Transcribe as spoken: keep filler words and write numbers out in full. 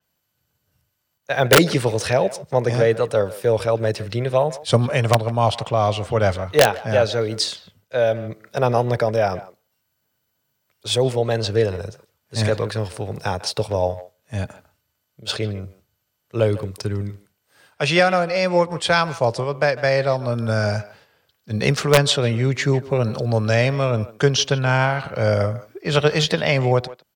Een beetje voor het geld, want ik ja. weet dat er veel geld mee te verdienen valt. Zo'n een of andere masterclass of whatever. Ja, ja. ja zoiets. Um, en aan de andere kant, ja, zoveel mensen willen het. Dus ja. ik heb ook zo'n gevoel van, ja, het is toch wel ja. misschien leuk om te doen. Als je jou nou in één woord moet samenvatten, wat ben, ben je dan een, uh, een influencer, een YouTuber, een ondernemer, een kunstenaar? Uh, is, er, is het in één woord